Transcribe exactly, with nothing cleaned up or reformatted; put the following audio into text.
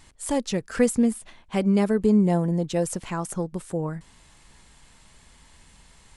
Such a Christmas had never been known in the Joseph household before.